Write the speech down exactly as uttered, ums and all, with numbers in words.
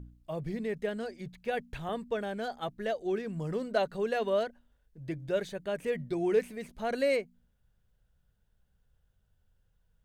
अभिनेत्यानं इतक्या ठामपणानं आपल्या ओळी म्हणून दाखवल्यावर दिग्दर्शकाचे डोळेच विस्फारले.